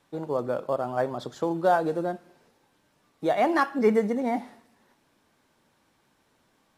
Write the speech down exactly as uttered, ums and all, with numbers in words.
keluarga orang lain masuk surga gitu kan. Ya enak jadi jadinya.